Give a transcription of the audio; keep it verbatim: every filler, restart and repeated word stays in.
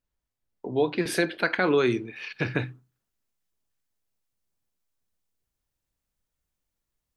O bom é que sempre tá calor aí, né?